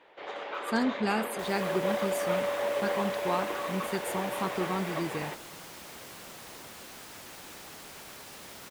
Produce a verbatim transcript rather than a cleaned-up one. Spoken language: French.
cinq place Jacques de Montesson, cinquante-trois mille sept cents Saint-Aubin-du-Désert